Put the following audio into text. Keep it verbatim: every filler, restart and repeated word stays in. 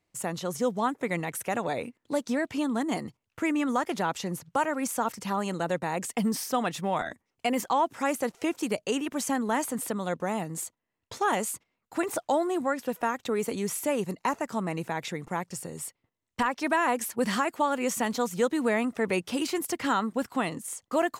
essentials you'll want for your next getaway, like European linen, premium luggage options, buttery soft Italian leather bags, and so much more. And is all priced at fifty to eighty percent less than similar brands. Plus, Quince only works with factories that use safe and ethical manufacturing practices. Pack your bags with high-quality essentials you'll be wearing for vacations to come with Quince. Go to